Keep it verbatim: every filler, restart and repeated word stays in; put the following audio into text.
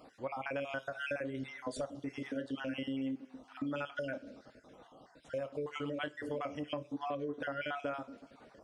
وعلى آله وصحبه أجمعين. أما بعد، فيقول المؤلف رحمه الله تعالى: